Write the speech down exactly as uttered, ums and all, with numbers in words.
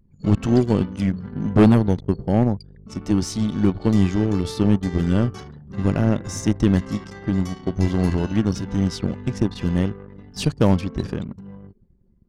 autour du bonheur d'entreprendre. C'était aussi le premier jour, le sommet du bonheur. Voilà ces thématiques que nous vous proposons aujourd'hui dans cette émission exceptionnelle sur quarante-huit F M.